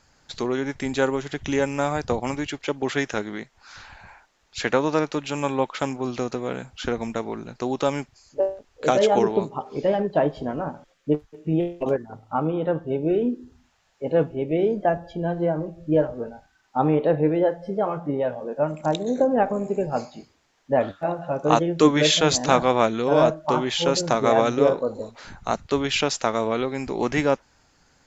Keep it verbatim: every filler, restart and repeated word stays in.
তোরও যদি তিন চার বছরে ক্লিয়ার না হয় তখনও তুই চুপচাপ বসেই থাকবি, সেটাও তো তাহলে তোর জন্য লোকসান বলতে হতে পারে সেরকমটা বললে। তবু তো আমি কাজ এটাই আমি করব। তো ভা- এটাই আমি চাইছি না, না যে ক্লিয়ার হবে না। আমি এটা ভেবেই এটা ভেবেই যাচ্ছি না যে আমি ক্লিয়ার হবে না, আমি এটা ভেবে যাচ্ছি যে আমার ক্লিয়ার হবে, কারণ তাই জন্যই তো আমি এখন থেকে ভাবছি। দেখ, যারা সরকারি চাকরির প্রিপারেশন আত্মবিশ্বাস নেয় না, থাকা ভালো, তারা পাস আত্মবিশ্বাস কোর্সে থাকা গ্যাপ ভালো, দেওয়ার পর দেয়। আত্মবিশ্বাস থাকা ভালো, কিন্তু অধিক